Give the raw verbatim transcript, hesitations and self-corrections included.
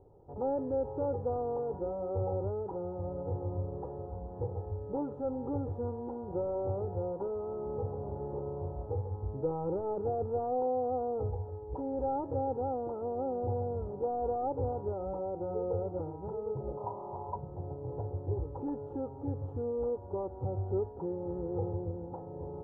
मैंने तो दादा रा गुलशन गुलशन दादा दारा रा रा तेरा दारा दारा रा रा रा किछु किछु कथा चोखे